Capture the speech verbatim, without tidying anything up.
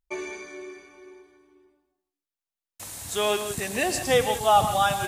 So in this tabletop line,